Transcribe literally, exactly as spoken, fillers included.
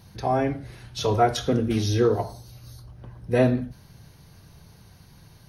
time, so that's going to be zero. Then